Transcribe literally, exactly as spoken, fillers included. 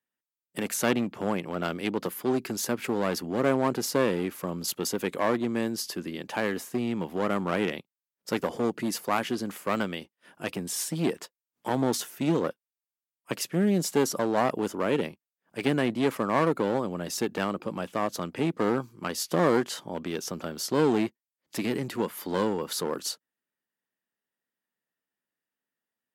an exciting point when I'm able to fully conceptualize what I want to say, from specific arguments to the entire theme of what I'm writing. It's like the whole piece flashes in front of me. I can see it, almost feel it. I experience this a lot with writing. I get an idea for an article, and when I sit down to put my thoughts on paper, I start, albeit sometimes slowly, to get into a flow of sorts.